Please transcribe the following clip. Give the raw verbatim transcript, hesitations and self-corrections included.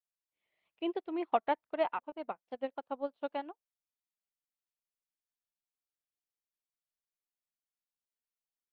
কিন্তু তুমি হঠাৎ করে আভাবে বাচ্চাদের কথা বলছো কেন?